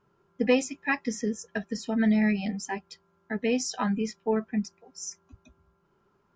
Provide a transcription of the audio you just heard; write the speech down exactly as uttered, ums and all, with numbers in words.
The basic practices of the Swaminarayan sect are based on these four principles.